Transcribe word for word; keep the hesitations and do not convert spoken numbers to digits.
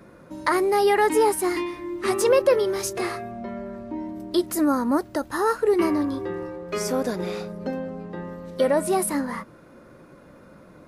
あんなよろずやさん初めて見ました。いつもはもっとパワフルなのに。そうだね。よろずやさんは